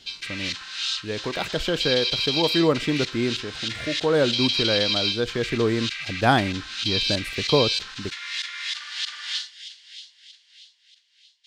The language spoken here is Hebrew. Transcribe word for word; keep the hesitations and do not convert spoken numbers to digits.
שונים. זה כל כך קשה שתחשבו אפילו אנשים דתיים שחונכו כל הילדות שלהם על זה שיש אלוהים, עדיין יש להם ספקות.